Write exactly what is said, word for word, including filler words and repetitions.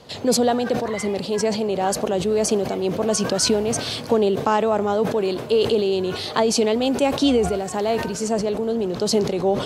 no solamente por las emergencias generadas por la lluvia, sino también por las situaciones con el paro armado por el E L N. Adicionalmente, aquí desde la sala de crisis hace algunos minutos se entregó